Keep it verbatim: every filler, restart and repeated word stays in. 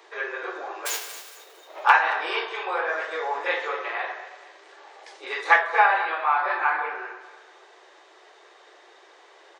உண்மை. அதை நீதி முதலமைச்சர் ஒன்றை சொன்னார், இது சட்டாரியமாக நாங்கள்